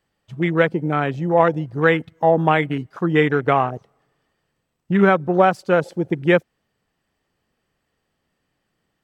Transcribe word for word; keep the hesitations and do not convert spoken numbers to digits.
We recognize you are the great, almighty Creator God. You have blessed us with the gift